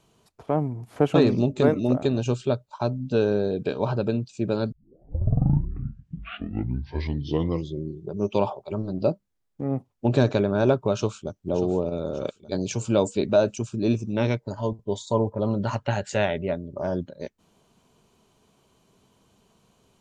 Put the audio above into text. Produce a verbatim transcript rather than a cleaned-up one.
فاهم؟ طيب فاشن ممكن ترند. ممكن نشوف لك حد، ب- واحدة بنت، في بنات شغالين فاشن ديزاينرز بيعملوا طرح وكلام من ده. مم. ممكن اكلمها لك واشوف لك لو، آه، يعني شوف لو في بقى، تشوف ايه اللي في دماغك ونحاول توصله وكلام من ده، حتى هتساعد يعني بقى